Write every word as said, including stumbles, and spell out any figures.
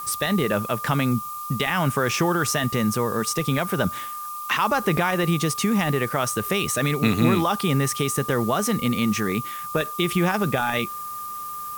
suspended, of, of coming down for a shorter sentence or, or sticking up for them. How about the guy that he just two-handed across the face? I mean, mm-hmm. we're lucky in this case that there wasn't an injury, but if you have a guy